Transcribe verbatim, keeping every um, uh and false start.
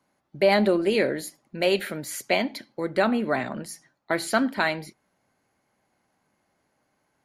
Bandoliers made from spent or dummy rounds are sometimes